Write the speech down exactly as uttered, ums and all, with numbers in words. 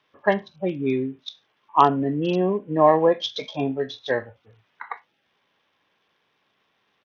principally used on the new Norwich to Cambridge services.